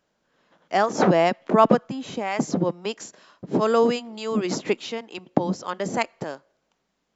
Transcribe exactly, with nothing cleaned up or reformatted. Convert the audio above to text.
Elsewhere property shares were mixed following new restriction imposed on the sector